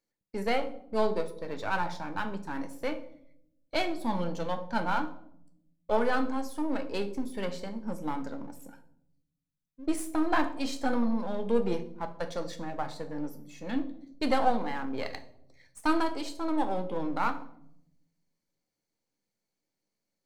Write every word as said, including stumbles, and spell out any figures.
bize yol gösterici araçlardan bir tanesi. En sonuncu nokta da oryantasyon ve eğitim süreçlerinin hızlandırılması. Bir standart iş tanımının olduğu bir hatta çalışmaya başladığınızı düşünün. Bir de olmayan bir yere. Standart iş tanımı olduğunda